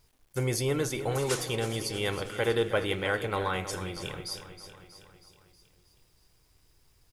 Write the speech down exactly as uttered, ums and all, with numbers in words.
The museum is the only Latino museum accredited by the American Alliance of Museums.